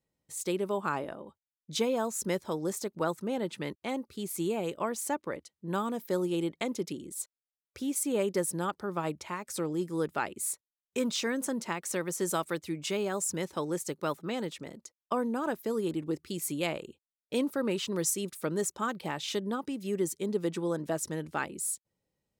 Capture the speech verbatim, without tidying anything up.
State of Ohio. J L Smith Holistic Wealth Management and P C A are separate, non-affiliated entities. P C A does not provide tax or legal advice. Insurance and tax services offered through J L Smith Holistic Wealth Management are not affiliated with P C A. Information received from this podcast should not be viewed as individual investment advice.